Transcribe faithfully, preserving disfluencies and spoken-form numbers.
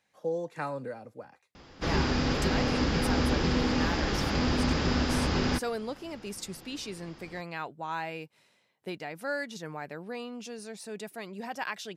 whole calendar out of whack. Yeah, which I think sounds like really matters for these trees. So in looking at these two species and figuring out why they diverged and why their ranges are so different, you had to actually